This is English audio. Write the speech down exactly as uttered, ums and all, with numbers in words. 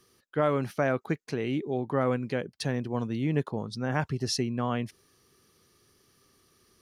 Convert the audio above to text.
grow and fail quickly or grow and go turn into one of the unicorns, and they're happy to see nine